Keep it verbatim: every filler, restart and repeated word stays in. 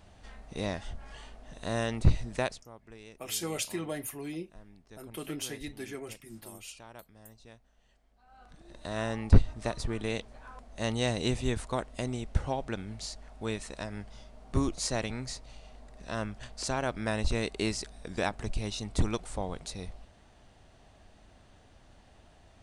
Yeah. And that's probably it. El seu estil va influir en tot un seguit de joves pintors. And that's really it. And yeah, if you've got any problems with um, boot settings, um, Startup Manager is the application to look forward to.